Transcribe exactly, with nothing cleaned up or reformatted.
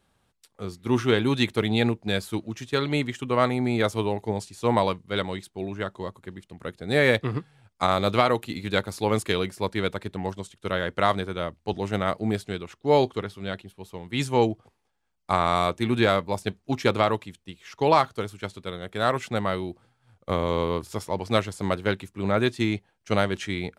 združuje ľudí, ktorí nenutne sú učiteľmi vyštudovanými. Ja zhodou okolností som, ale veľa mojich spolužiakov ako keby v tom projekte nie je. Uh-huh. A na dva roky ich vďaka slovenskej legislatíve takéto možnosti, ktorá je aj právne teda podložená, umiestňuje do škôl, ktoré sú nejakým spôsobom výzvou. A tí ľudia vlastne učia dva roky v tých školách, ktoré sú často teda nejaké náročné, majú uh, sa, alebo snažia sa mať veľký vplyv na deti, čo najväčší